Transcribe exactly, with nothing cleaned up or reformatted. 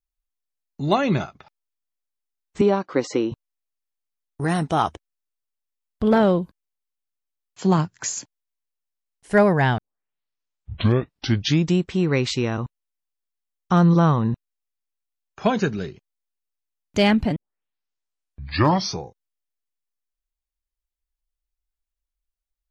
Lineup. Theocracy. Ramp up. Blow. Flux. Throw around. Debt to G D P ratio. On loan. Pointedly. Dampen. Jostle.